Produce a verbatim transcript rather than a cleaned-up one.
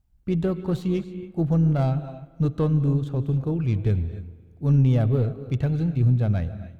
पिदक्क'ची कुभन्ना नुटन्डु सावथुनखौ लिरदों, उननियाबो बिथांजों दिहुनजानाय।